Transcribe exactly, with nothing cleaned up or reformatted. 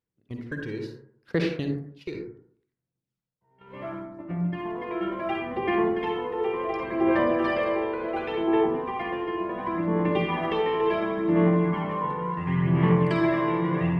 introduce Christian Chu.